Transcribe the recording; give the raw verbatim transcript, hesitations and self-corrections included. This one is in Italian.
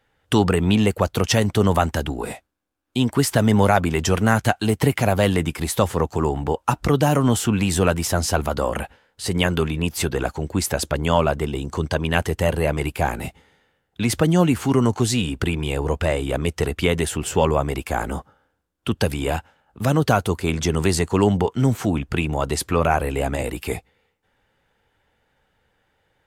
ottobre millequattrocentonovantadue. In questa memorabile giornata le tre caravelle di Cristoforo Colombo approdarono sull'isola di San Salvador, segnando l'inizio della conquista spagnola delle incontaminate terre americane. Gli spagnoli furono così i primi europei a mettere piede sul suolo americano. Tuttavia, va notato che il genovese Colombo non fu il primo ad esplorare le Americhe.